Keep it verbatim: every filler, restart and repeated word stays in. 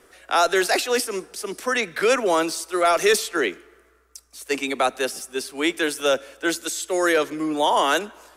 Uh, there's actually some, some pretty good ones throughout history. I was thinking about this this week. There's the, there's the story of Mulan,